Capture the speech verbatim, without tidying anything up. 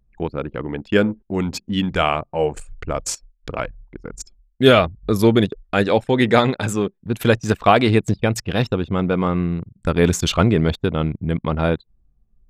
großartig argumentieren und ihn da auf Platz drei gesetzt. Ja, so bin ich eigentlich auch vorgegangen. Also wird vielleicht diese Frage hier jetzt nicht ganz gerecht, aber ich meine, wenn man da realistisch rangehen möchte, dann nimmt man halt